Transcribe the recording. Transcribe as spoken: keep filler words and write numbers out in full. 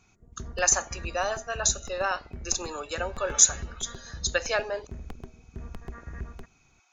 Las actividades de la sociedad disminuyeron con los años, especialmente